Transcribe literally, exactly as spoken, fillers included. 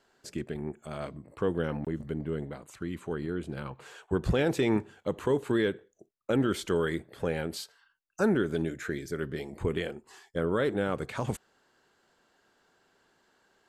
landscaping uh, program we've been doing about three, four years now. We're planting appropriate understory plants under the new trees that are being put in. And right now, the California